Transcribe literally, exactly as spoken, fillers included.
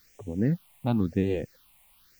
そうね。なので、